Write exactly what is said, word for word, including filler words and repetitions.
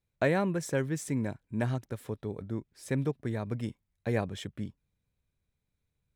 ꯑꯌꯥꯝꯕ ꯁꯔꯚꯤꯁꯁꯤꯡꯅ ꯅꯍꯥꯛꯇ ꯐꯣꯇꯣ ꯑꯗꯨ ꯁꯦꯝꯗꯣꯛꯄ ꯌꯥꯕꯒꯤ ꯑꯌꯥꯕꯁꯨ ꯄꯤ꯫